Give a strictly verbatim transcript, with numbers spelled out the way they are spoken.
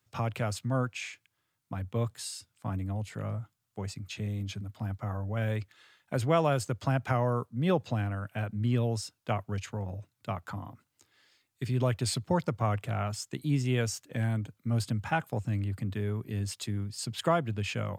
podcast merch, my books, Finding Ultra, Voicing Change in the Plant Power Way, as well as the Plant Power Meal Planner at meals dot rich roll dot com. If you'd like to support the podcast, the easiest and most impactful thing you can do is to subscribe to the show